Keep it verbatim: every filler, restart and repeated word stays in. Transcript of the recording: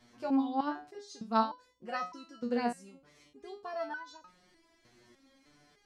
que é o maior festival gratuito do Brasil. Então o Paraná já